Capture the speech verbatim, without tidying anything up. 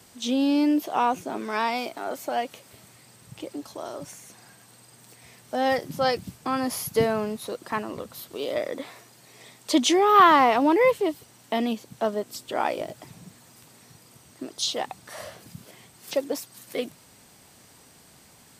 Jeans, awesome, right? I was like getting close. But it's like on a stone, so it kind of looks weird. To dry. I wonder if, if any of it's dry yet. I'm gonna check. Check this big